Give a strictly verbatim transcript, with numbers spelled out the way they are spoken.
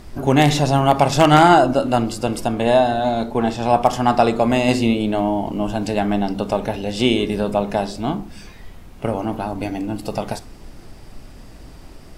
Coneixes en una persona, doncs, doncs també coneixes a la persona tal i com és i, i no, no senzillament en tot el que has llegit i tot el que has, no? Però bueno, clar, òbviament doncs, tot el que has